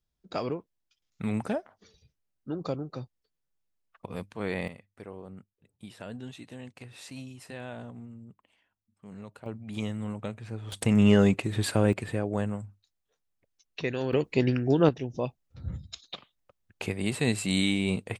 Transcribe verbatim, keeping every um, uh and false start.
cabrón. ¿Nunca? Nunca, nunca. Joder, pues, pero, ¿y sabes de un sitio en el que sí sea un, un local bien, un local que sea sostenido y que se sabe que sea bueno? Que no, bro, que ninguna ha triunfado. ¿Qué dices? Y es